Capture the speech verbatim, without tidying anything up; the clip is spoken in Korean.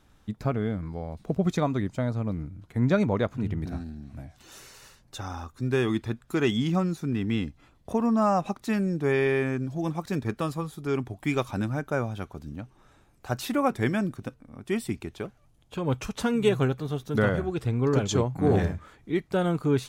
이탈은 뭐 포포비치 감독 입장에서는 굉장히 머리 아픈 음, 일입니다. 음. 네. 자, 근데 여기 댓글에 이현수님이 코로나 확진된 혹은 확진됐던 선수들은 복귀가 가능할까요 하셨거든요. 다 치료가 되면 뛸 수 있겠죠? 저 뭐 초창기에 걸렸던 선수들은 네. 다 회복이 된 걸로 그쵸. 알고 있고 네. 일단은 그